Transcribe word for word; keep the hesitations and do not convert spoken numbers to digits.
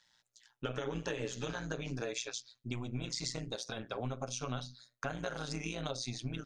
La pregunta és d'on han de vindre eixes díhuit mil sis-centes trenta-una persones que han de residir en els sis mil